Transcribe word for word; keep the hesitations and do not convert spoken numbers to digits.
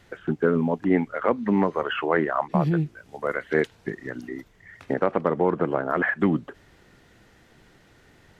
السنتين الماضيين غض النظر شوي عن بعض الممارسات يلي يعني تعتبر بوردر لاين على الحدود